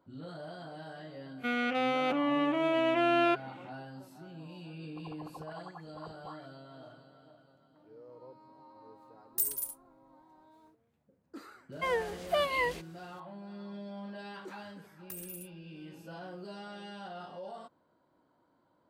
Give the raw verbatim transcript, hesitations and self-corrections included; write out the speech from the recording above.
لا يسمعون حسيسها لا يسمعون حسيسها